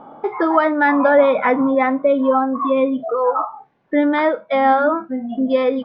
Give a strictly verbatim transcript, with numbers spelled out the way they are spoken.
Estuvo al mando del almirante John Jellicoe, primer Earl Jellicoe.